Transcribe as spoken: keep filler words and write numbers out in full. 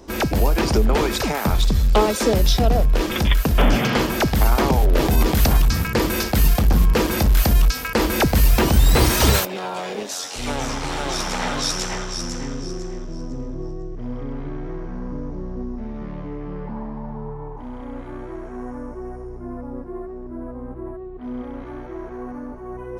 What is the Noisecast? I said shut up. Ow. The Noisecast.